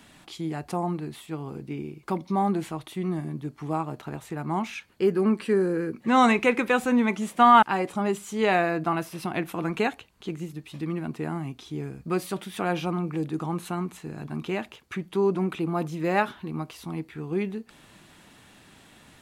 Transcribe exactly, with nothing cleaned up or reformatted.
qui attendent sur des campements de fortune de pouvoir traverser la Manche. Et donc, euh, nous, on est quelques personnes du Pakistan à être investies euh, dans l'association Help for Dunkerque, qui existe depuis deux mille vingt et un et qui euh, bosse surtout sur la jungle de Grande-Sainte à Dunkerque, plutôt donc les mois d'hiver, les mois qui sont les plus rudes.